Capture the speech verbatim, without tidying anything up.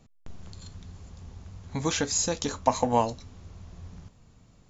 выше всяких похвал